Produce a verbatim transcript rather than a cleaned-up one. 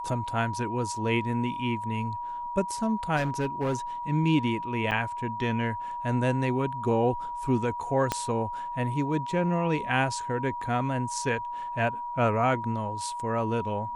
Sometimes it was late in the evening, but sometimes it was immediately after dinner, and then they would go through the Corso, and he would generally ask her to come and sit at Aragno's for a little.